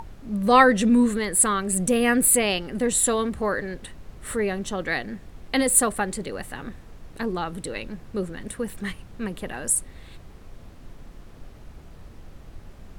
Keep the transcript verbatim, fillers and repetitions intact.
large movement songs, dancing. They're so important for young children. And it's so fun to do with them. I love doing movement with my, my kiddos.